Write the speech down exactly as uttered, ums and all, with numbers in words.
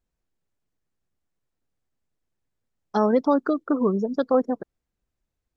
Ờ thế thôi cứ cứ hướng dẫn cho tôi theo